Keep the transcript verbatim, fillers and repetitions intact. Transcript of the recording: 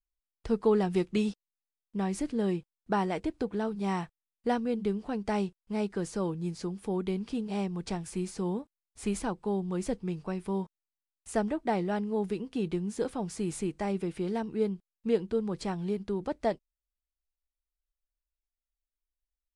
Thôi cô làm việc đi. Nói dứt lời, bà lại tiếp tục lau nhà. La Nguyên đứng khoanh tay ngay cửa sổ nhìn xuống phố đến khi nghe một tràng xí số, xí xảo cô mới giật mình quay vô. Giám đốc Đài Loan Ngô Vĩnh Kỳ đứng giữa phòng xỉ xỉ tay về phía Lam Uyên, miệng tuôn một tràng liên tu bất tận.